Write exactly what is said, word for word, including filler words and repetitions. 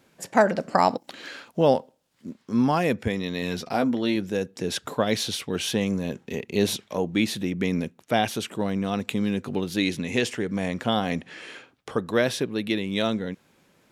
It's part of the problem. Well, my opinion is I believe that this crisis we're seeing, that is obesity being the fastest growing non-communicable disease in the history of mankind, progressively getting younger.